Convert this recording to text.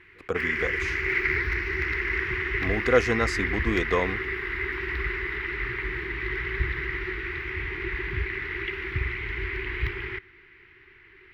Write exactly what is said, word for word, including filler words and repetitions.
Prvý verš. Múdra žena si buduje dom,